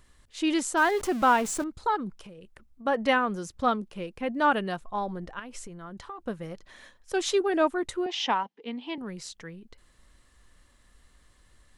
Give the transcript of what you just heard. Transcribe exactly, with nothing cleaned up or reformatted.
She decided to buy some plum cake, but Downes's plum cake had not enough almond icing on top of it, so she went over to a shop in Henry Street.